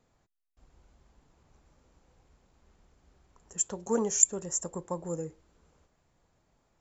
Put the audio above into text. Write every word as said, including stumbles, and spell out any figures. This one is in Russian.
ты что гонишь что ли с такой погодой